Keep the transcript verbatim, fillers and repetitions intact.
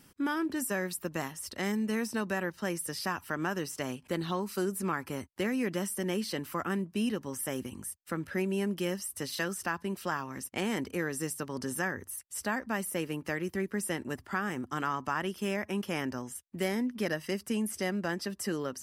Mom deserves the best, and there's no better place to shop for Mother's Day than Whole Foods Market. They're your destination for unbeatable savings. From premium gifts to show-stopping flowers and irresistible desserts. Start by saving thirty-three percent with Prime on all body care and candles. Then get a fifteen-stem bunch of tulips